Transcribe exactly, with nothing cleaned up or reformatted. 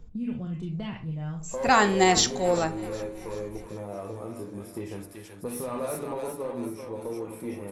You don't want to do that, you know. Странная школа. بس على قد ما بقدر مش بطول فيها